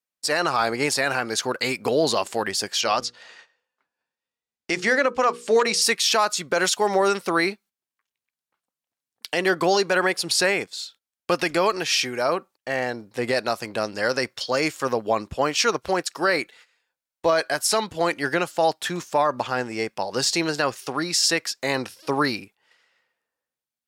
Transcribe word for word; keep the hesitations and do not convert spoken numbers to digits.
Anaheim. Against Anaheim, they scored eight goals off forty-six shots. If you're going to put up forty-six shots, you better score more than three. And your goalie better make some saves. But they go out in a shootout, and they get nothing done there. They play for the one point. Sure, the point's great. But at some point, you're going to fall too far behind the eight ball. This team is now three, six, and three.